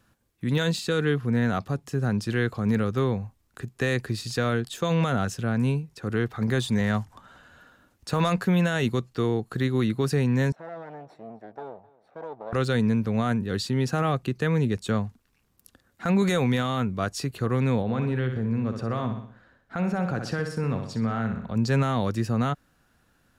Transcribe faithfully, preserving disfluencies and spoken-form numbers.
유년 시절을 보낸 아파트 단지를 거닐어도 그때 그 시절 추억만 아스라니 저를 반겨주네요. 저만큼이나 이곳도 그리고 이곳에 있는 사랑하는 지인들도 서로 멀어져 있는 동안 열심히 살아왔기 때문이겠죠. 한국에 오면 마치 결혼 후 어머니를 뵙는 것처럼 항상 같이 할 수는 없지만 언제나 어디서나